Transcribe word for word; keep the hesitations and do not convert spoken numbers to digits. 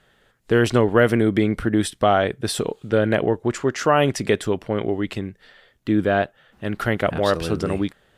There is no revenue being produced by the so, the network, which we're trying to get to a point where we can do that and crank out Absolutely. more episodes in a week.